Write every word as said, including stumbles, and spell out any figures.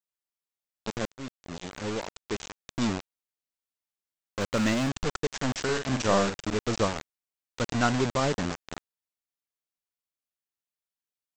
But the man took the trencher and jar to the bazaar, but none would buy them.